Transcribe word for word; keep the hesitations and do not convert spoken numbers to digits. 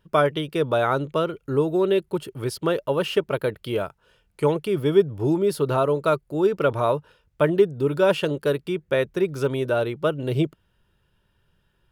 party के बयान पर, लोगों ने कुछ विस्मय अवश्य प्रकट किया, क्योंकि विविध भूमि सुधारों का कोई प्रभाव, पंडित दुर्गाशंकर की पैतृक ज़मींदारी पर नहीं